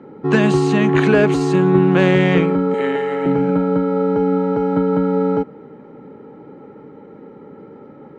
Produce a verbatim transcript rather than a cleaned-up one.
This eclipse in me.